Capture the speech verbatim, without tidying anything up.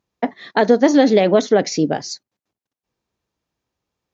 a totes les llengües flexives.